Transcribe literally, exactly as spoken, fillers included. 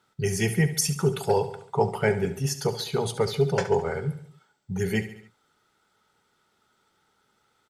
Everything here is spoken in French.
Les effets psychotropes comprennent des distorsions spatio-temporelles, des vécus